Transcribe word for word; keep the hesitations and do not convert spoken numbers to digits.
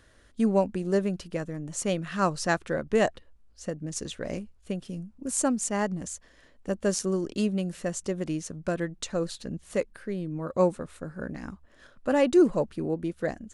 "You won't be living together in the same house after a bit," said Missus Ray, thinking, with some sadness, that those little evening festivities of buttered toast and thick cream were over for her now. "But I do hope you will be friends.